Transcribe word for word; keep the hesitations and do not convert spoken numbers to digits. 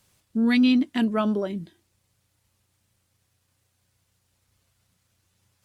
Ringing and rumbling.